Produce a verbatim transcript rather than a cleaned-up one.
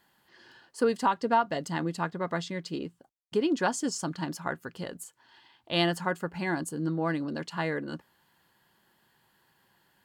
So we've talked about bedtime. We talked about brushing your teeth. Getting dressed is sometimes hard for kids. And it's hard for parents in the morning when they're tired. And